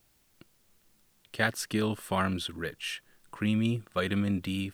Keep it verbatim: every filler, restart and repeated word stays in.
Catskill Farms Rich, creamy, vitamin D